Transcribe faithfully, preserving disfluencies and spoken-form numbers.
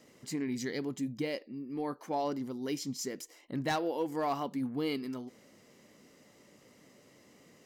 opportunities. You're able to get more quality relationships, and that will overall help you win in the